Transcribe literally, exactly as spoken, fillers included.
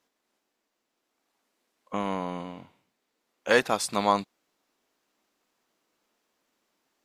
Aa, evet aslında mantıklı.